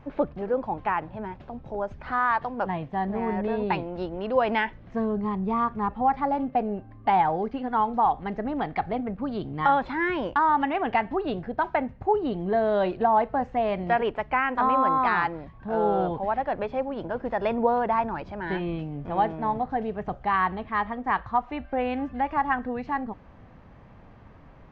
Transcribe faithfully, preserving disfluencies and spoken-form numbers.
ฝึกในเรื่องของการใช่ไหมต้องโพสท่าต้องแบบไหนจะนู่นนี่เรื่องแต่งหญิงนี่ด้วยนะเจองานยากนะเพราะว่าถ้าเล่นเป็นแต๋วที่น้องบอกมันจะไม่เหมือนกับเล่นเป็นผู้หญิงนะเออใช่เออมันไม่เหมือนกันผู้หญิงคือต้องเป็นผู้หญิงเลยร้อยเปอร์เซ็นต์จริตจักร้านจะไม่เหมือนกันเออเพราะว่าถ้าเกิดไม่ใช่ผู้หญิงก็คือจะเล่นเวอร์ได้หน่อยใช่ไหมจริงแต่ว่าน้องก็เคยมีประสบการณ์นะคะทั้งจาก Coffee Prince นะคะทาง Tuition ของ